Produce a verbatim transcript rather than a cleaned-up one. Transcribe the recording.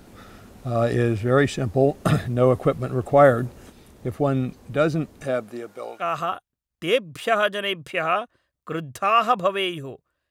uh, is very simple, no equipment required. If one doesn't have the ability, तेभ्यः जनेभ्यः क्रुद्धाः भवेयुः